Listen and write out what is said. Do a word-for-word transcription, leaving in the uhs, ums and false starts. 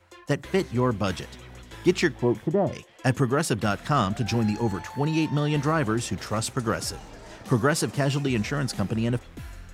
that fit your budget. Get your quote today at Progressive dot com to join the over twenty-eight million drivers who trust Progressive. Progressive Casualty Insurance Company and